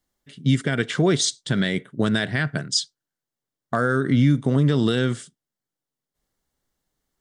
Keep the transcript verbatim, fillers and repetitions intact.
you've got a choice to make when that happens. Are you going to live